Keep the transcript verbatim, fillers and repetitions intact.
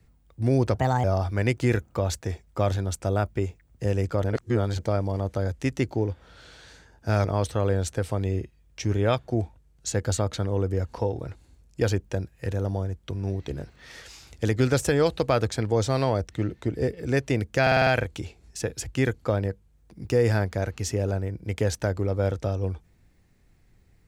muuta pelaajaa meni kirkkaasti karsinasta läpi. Eli Karsinassa Thaimaan Ataja Titikul, Australian Stefani Chiriaku sekä Saksan Olivia Cohen ja sitten edellä mainittu Nuutinen. Eli kyllä tästä sen johtopäätöksen voi sanoa, että kyllä, kyllä Letin kärki, se, se kirkkain ja keihään kärki siellä, niin, niin kestää kyllä vertailun